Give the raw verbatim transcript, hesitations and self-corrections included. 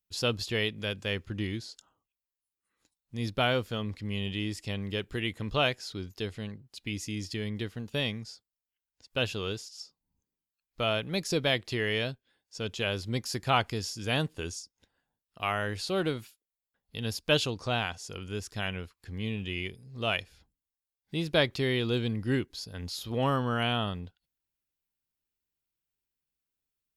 substrate that they produce. These biofilm communities can get pretty complex with different species doing different things, specialists. But myxobacteria, such as Myxococcus xanthus, are sort of in a special class of this kind of community life. These bacteria live in groups and swarm around.